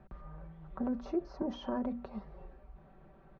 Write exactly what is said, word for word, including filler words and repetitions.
включить смешарики